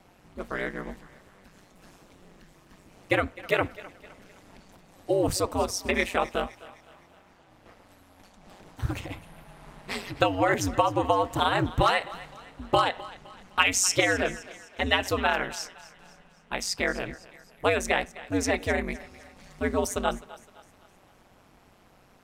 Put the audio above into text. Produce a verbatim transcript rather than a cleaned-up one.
Go for air dribble. Get him, get him. Oh, so close. Maybe a shot though. Okay. The worst bump of all time, but, but, I scared him. And that's what matters. I scared him. Look at this guy. Look at this guy carrying me. Three goals to none.